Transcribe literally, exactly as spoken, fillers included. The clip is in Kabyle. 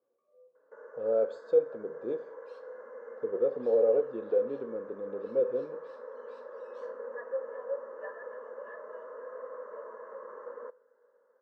Ɣef ssetta n tmeddit, tebda tmeɣra i d-yellan ilmend n yinelmaden